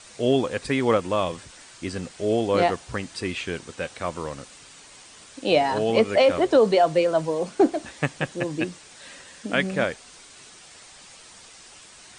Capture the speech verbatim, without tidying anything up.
all. I tell you what, I'd love is an all-over yeah. print T-shirt with that cover on it. Yeah, all it's, it, it will be available. It will be. Mm-hmm. Okay.